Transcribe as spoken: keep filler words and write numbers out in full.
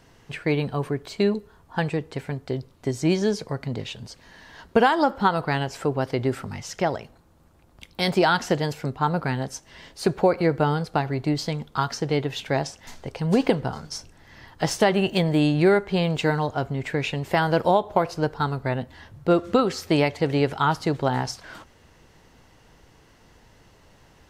treating over two hundred different di diseases or conditions. But I love pomegranates for what they do for my skelly. Antioxidants from pomegranates support your bones by reducing oxidative stress that can weaken bones. A study in the European Journal of Nutrition found that all parts of the pomegranate bo- boost the activity of osteoblasts